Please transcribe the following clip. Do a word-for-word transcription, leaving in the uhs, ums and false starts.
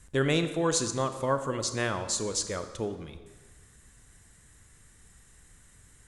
Their main force is not far from us now, so a scout told me.